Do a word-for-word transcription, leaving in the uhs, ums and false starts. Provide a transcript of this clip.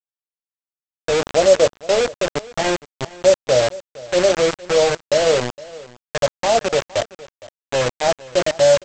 So one of the roles of the time is the interracial marriage in a positive way. So African American